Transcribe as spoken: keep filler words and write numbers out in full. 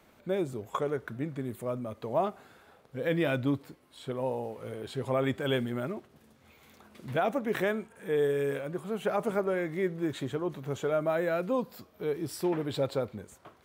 זהו חלק בלתי נפרד מהתורה, ואין יהדות שלא, שיכולה להתעלם ממנו. ואף על פי כן, אני חושב שאף אחד לא יגיד, כשישאלו אותו את השאלה מה היהדות, איסור לבישת שעטנז.